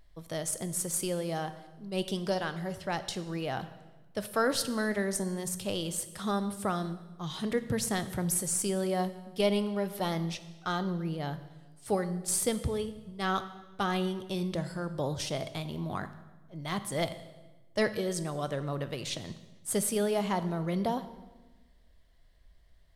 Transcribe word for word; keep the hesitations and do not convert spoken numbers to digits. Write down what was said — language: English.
of this and Cecilia making good on her threat to Rhea. The first murders in this case come from one hundred percent from Cecilia getting revenge on Rhea for simply not buying into her bullshit anymore. And that's it. There is no other motivation. Cecilia had Marinda,